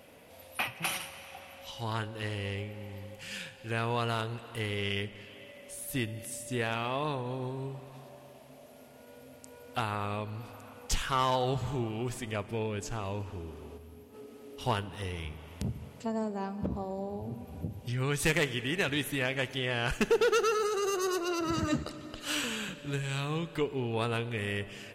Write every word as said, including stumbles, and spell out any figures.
歡迎兩個人嘅新小啊巢湖，新加坡嘅巢湖，歡迎大家人好。喲，寫個字你啊，你寫個字啊，แล้วก็有人嘅